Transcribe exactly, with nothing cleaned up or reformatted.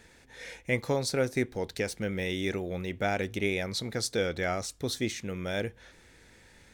En konservativ podcast med mig, Ronny Berggren, som kan stödjas på Swish-nummer